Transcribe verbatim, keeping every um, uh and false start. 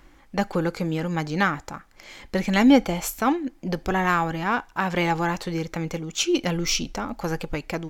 da quello che mi ero immaginata, perché nella mia testa dopo la laurea avrei lavorato direttamente all'uscita, cosa che poi è caduta.